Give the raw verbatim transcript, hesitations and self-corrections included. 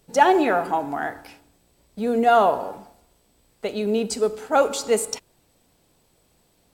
done your homework, you know that you need to approach this